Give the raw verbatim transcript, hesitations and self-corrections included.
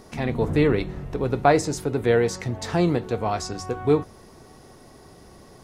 mechanical theory that were the basis for the various containment devices that will